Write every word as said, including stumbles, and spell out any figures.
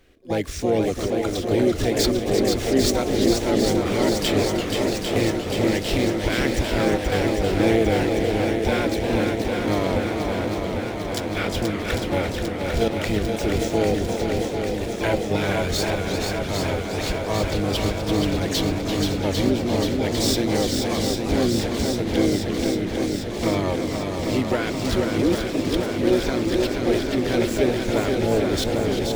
like four o'clock. We would take some freestyle freestyle in the hard chick. And when I came back to Alabama later, that's when uh, that's when that's when Bill came into the fold at last. Uh, Optimus was doing like some stuff. He was more like a singer, uh, dude. Um, he rapped, he was really kind of fit into that mold.